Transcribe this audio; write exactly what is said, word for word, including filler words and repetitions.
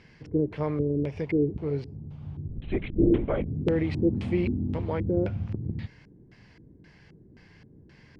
It's going to come in, I think it was sixteen by thirty-six feet, something like that.